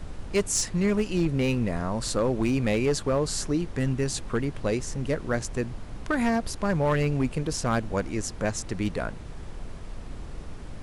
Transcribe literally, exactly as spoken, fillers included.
It's nearly evening now, so we may as well sleep in this pretty place and get rested. Perhaps by morning we can decide what is best to be done.